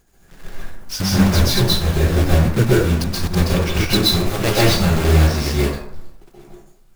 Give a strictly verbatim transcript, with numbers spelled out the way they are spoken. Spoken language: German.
Simulationsmodelle werden überwiegend mit der Unterstützung von Rechnern realisiert.